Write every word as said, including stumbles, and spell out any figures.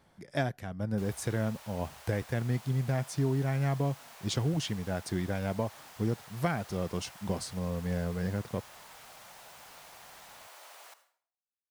el kell menned egyszerűen a tejtermék imitáció irányába és a hús imitáció irányába, hogy ott változatos gasztronómiai élményeket kap.